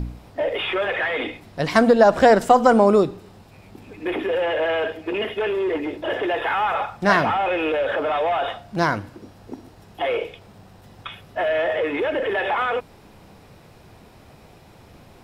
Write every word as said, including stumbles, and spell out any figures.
شلونك عيني؟ الحمد لله بخير، تفضل مولود. بس بالنسبه للاسعار، نعم، اسعار الخضروات، نعم، اي زياده الاسعار